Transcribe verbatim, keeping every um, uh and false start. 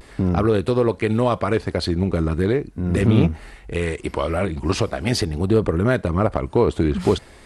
Mm. Hablo de todo lo que no aparece casi nunca en la tele, de mm-hmm. mí, eh, y puedo hablar incluso también sin ningún tipo de problema de Tamara Falcó, estoy dispuesto.